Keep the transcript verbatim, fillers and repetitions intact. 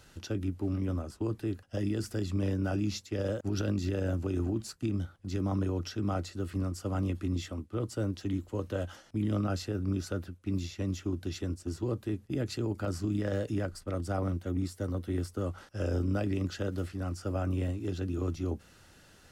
trzy i pół miliona złotych. Jesteśmy na liście w Urzędzie Wojewódzkim, gdzie mamy otrzymać dofinansowanie pięćdziesiąt procent, czyli kwotę miliona siedemset pięćdziesiąt tysięcy złotych. Jak się okazuje, jak sprawdzałem tę listę, no to jest to e, największe dofinansowanie, jeżeli chodzi o